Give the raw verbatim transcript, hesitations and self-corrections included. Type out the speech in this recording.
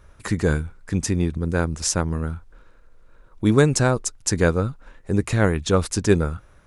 "You could go," continued Madame de Saint Méran. "We went out together in the carriage after dinner,